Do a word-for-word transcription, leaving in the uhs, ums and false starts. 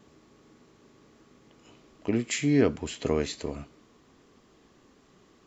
включи обустройство